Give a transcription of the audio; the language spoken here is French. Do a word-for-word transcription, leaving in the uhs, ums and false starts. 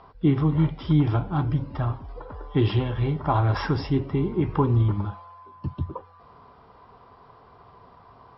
Evolutive Habitat est géré par la société éponyme.